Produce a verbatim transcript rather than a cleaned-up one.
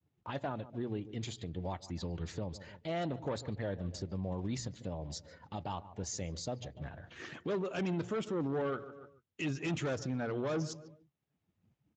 I found it really interesting to watch these older films and, of course, compare them to the more recent films about the same subject matter. Well, I mean, the First World War is interesting in that it was